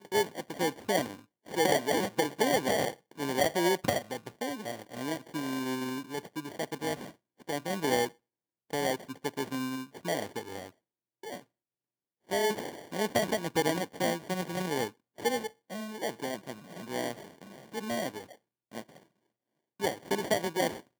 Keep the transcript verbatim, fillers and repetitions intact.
is episode ten. So that, before that, you know, that's what we said, but before that, I went to, let's do the second best stamped envelope for like some stickers and smells that we have. Yeah. So, there's something to put in it, so send us an envelope. Put it, and that's that, and uh, good address. Yeah, so the second best